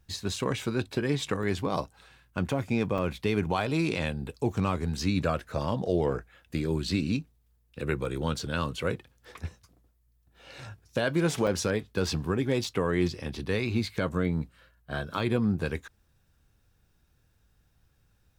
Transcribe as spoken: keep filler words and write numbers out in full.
It's the source for the today's story as well. I'm talking about David Wiley and Okanagan Z dot com, or the O Z. Everybody wants an ounce, right? Fabulous website, does some really great stories, and today he's covering an item that occurred